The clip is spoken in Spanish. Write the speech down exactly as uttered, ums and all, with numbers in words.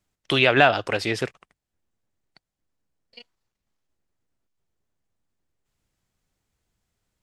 Tú ya hablabas, por así decirlo.